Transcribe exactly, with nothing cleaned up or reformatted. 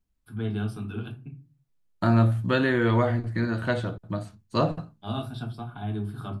في بالي اصلا دلوقتي. انا في بالي واحد كده خشب مثلا، صح؟ اه خشب صح عادي، وفي خرطوم